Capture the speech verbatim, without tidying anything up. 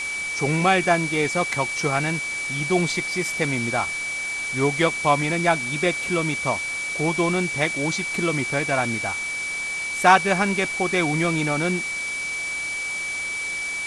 종말 단계에서 격추하는 이동식 시스템입니다. 요격 범위는 약 이백 킬로미터, 고도는 백오십 킬로미터에 달합니다. 사드 한 개 포대 운영 인원은